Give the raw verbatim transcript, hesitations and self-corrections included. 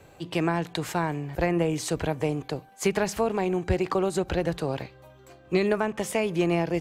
e che mal Tufan prende il sopravvento, si trasforma in un pericoloso predatore. Nel novantasei viene arrestato